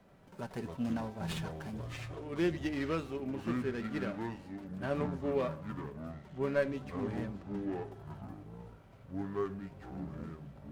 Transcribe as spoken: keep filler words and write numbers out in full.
batari kumwe nabo bashakanye. Urebye ibibazo umushoferi agira nta nubwo wabona n'icyuhembo.